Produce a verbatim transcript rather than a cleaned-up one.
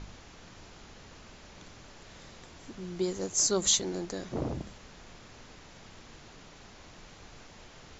безотцовщина да